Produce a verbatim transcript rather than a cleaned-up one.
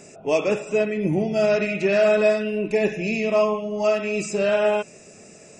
وبث منهما رجالا كثيرا ونساء